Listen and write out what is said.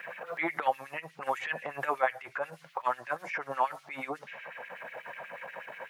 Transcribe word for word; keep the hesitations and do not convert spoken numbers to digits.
predominant notion in the Vatican. Condoms should not be used